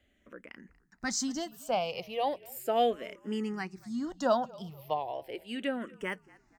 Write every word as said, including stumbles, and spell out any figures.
over again. But she did say if you don't solve it, meaning like if you don't evolve, if you don't get